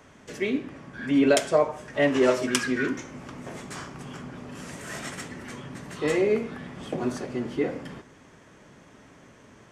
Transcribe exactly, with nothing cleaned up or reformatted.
Three, the laptop and the L C D T V. Okay, just one second here.